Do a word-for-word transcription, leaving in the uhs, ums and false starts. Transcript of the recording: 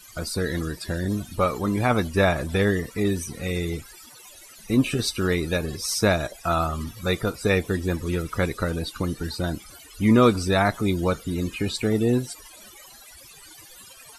a certain return. But when you have a debt, there is a interest rate that is set. Um, like say, for example, you have a credit card that's twenty percent. You know exactly what the interest rate is.